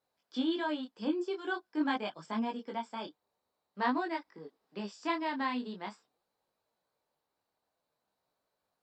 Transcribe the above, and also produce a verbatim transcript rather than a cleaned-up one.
黄色い点字ブロックまでお下がりください。まもなく列車が参ります。